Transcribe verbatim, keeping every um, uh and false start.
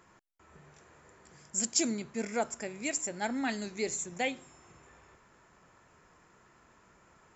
зачем мне пиратская версия нормальную версию дай